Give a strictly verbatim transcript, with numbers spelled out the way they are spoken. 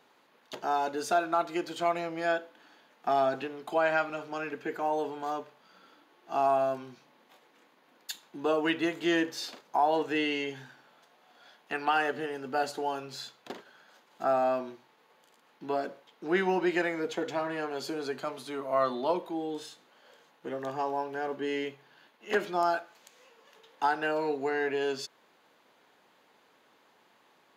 Uh, decided not to get Titanium yet. Uh, didn't quite have enough money to pick all of them up. Um, but we did get all of the, in my opinion, the best ones. Um, but we will be getting the Titanium as soon as it comes to our locals. We don't know how long that'll be. If not, I know where it is.